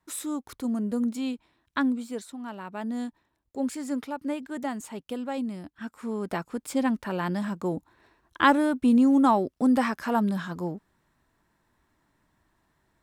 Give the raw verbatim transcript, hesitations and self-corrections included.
उसु खुथु मोनदों दि आं बिजिरसङालाबानो गंसे जोंख्लाबनाय गोदान साइकेल बायनो हाखु दाखु थिरांथा लानो हागौ आरो बेनि उनाव उनदाहा खालामनो हागौ।